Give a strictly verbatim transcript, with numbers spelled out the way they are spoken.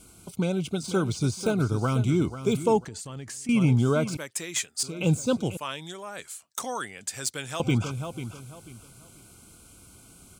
Management services centered around you. They focus on exceeding your expectations and simplifying your life. Corient has been helping. helping, helping, helping.